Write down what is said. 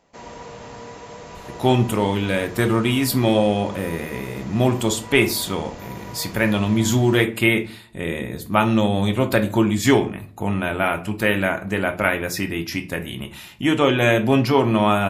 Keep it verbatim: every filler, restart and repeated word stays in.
contro il terrorismo eh, molto spesso eh, si prendono misure che eh, vanno in rotta di collisione con la tutela della privacy dei cittadini. Io do il buongiorno a